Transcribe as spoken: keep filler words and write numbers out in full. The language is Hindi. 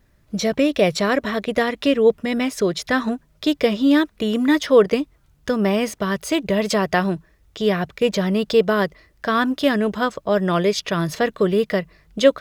जब एक एच आर भागीदार के रूप में मैं सोचता हूँ कि कहीं आप टीम न छोड़ दें, तो मैं इस बात से डर जाता हूँ कि आपके जाने के बाद काम के अनुभव और नॉलेज ट्रांसफर को लेकर जो